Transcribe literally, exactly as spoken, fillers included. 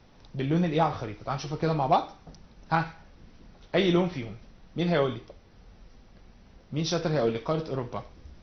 باللون الايه على الخريطه؟ تعالوا نشوفها كده مع بعض. ها اي لون فيهم؟ مين هيقول لي؟ مين شاطر هيقول لي؟ قاره اوروبا.